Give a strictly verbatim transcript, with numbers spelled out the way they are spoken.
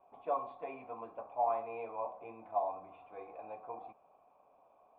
John Stephen was the pioneer in Carnaby Street, and of course he